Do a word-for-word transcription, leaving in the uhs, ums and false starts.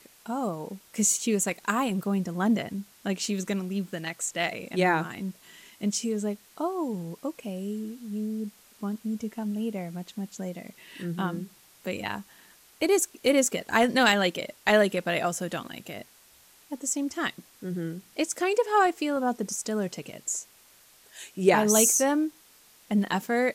oh, because she was like, I am going to London. Like, she was going to leave the next day in yeah. her mind. And she was like, oh, okay, you want me to come later, much, much later. Mm-hmm. Um, but yeah, it is it is good. I No, I like it. I like it, but I also don't like it at the same time. Mm-hmm. It's kind of how I feel about the Distiller tickets. Yes. I like them and the effort